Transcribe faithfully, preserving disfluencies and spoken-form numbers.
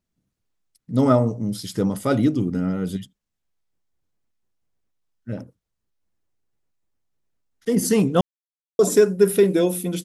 Não é um, um sistema falido, né? A gente, é. Sim, sim, não você defendeu o fim dos